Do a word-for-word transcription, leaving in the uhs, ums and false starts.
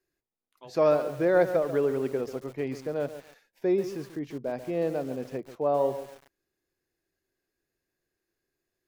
So uh, there I felt really, really good. I was like, okay, he's going to phase his creature back in. I'm going to take twelve.